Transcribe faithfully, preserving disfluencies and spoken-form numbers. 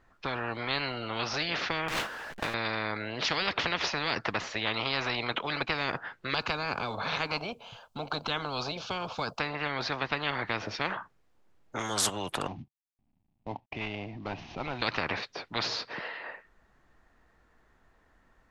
أكتر من وظيفة. آم، مش هقولك في نفس الوقت، بس يعني هي زي ما تقول كده مكنة أو حاجة دي ممكن تعمل وظيفة في وقت تاني تعمل وظيفة تانية وهكذا، صح؟ مظبوط اه. اوكي، بس انا دلوقتي عرفت. بص،